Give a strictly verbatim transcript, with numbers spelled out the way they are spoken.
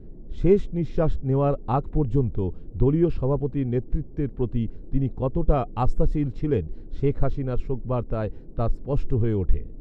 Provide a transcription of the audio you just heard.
শেষ নিঃশ্বাস নেওয়ার আগ পর্যন্ত দলীয় সভাপতির নেতৃত্বের প্রতি তিনি কতটা আস্থাশীল ছিলেন শেখ হাসিনার শোকবার্তায় তা স্পষ্ট হয়ে ওঠে।